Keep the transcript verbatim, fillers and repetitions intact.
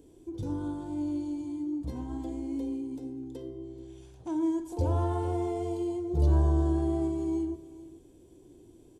Time, time, and it's time, time.